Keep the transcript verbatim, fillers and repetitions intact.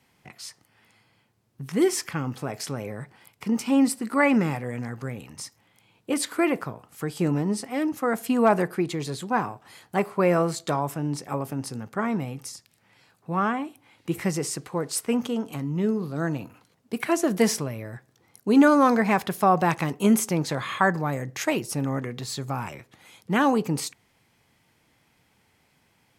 This complex layer contains the gray matter in our brains. It's critical for humans and for a few other creatures as well, like whales, dolphins, elephants, and the primates. Why? Because it supports thinking and new learning. Because of this layer, we no longer have to fall back on instincts or hardwired traits in order to survive. Now we can